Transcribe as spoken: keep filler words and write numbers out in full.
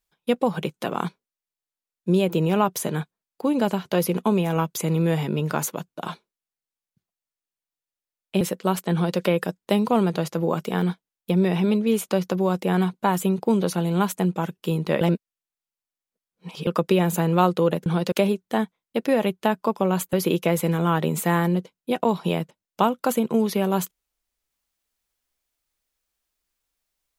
ja pohdittavaa. Mietin jo lapsena, kuinka tahtoisin omia lapsiani myöhemmin kasvattaa. Ensimmäiset lastenhoitokeikat tein kolmetoistavuotiaana ja myöhemmin viisitoistavuotiaana pääsin kuntosalin lastenparkkiin töille. Hilko pian sain valtuudet hoito kehittää ja pyörittää koko lastenhoitoikäisenä laadin säännöt ja ohjeet, palkkasin uusia lasten